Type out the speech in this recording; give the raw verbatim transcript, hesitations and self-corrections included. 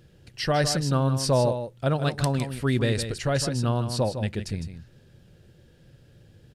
Try, try some, some non-salt. I don't, I don't like calling like it freebase, but try, try some non-salt nicotine. nicotine.